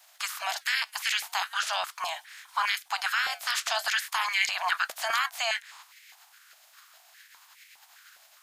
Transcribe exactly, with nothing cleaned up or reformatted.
і смертей зросте у жовтні. Вони сподіваються, що зростання рівня вакцинації